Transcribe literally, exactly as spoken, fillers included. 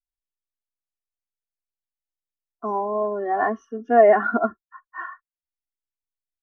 哦，原来是这样。